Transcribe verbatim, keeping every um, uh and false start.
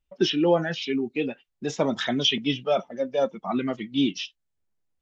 اللي هو نشل وكده، لسه ما دخلناش الجيش بقى، الحاجات دي هتتعلمها في الجيش.